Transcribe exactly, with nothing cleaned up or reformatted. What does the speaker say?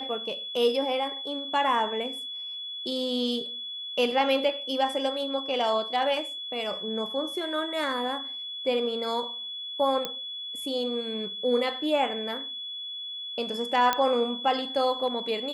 porque ellos eran imparables y él realmente iba a hacer lo mismo que la otra vez, pero no funcionó nada, terminó con, sin una pierna, entonces estaba con un palito como piernita.